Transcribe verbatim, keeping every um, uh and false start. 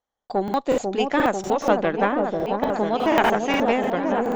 cómo te explican las cosas, ¿verdad? Cómo te las hacen ver, ¿verdad?